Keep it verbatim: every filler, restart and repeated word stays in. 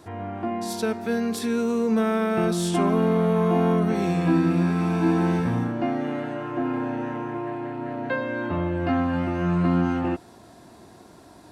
Step into my story.